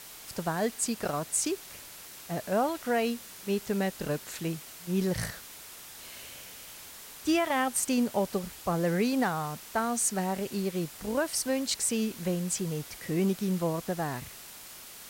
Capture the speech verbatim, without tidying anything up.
auf der Welt sein gerade sei, ein Earl Grey mit einem Tröpfchen Milch. Tierärztin oder Ballerina, das wären ihre Berufswünsche gewesen, wenn sie nicht Königin geworden wäre.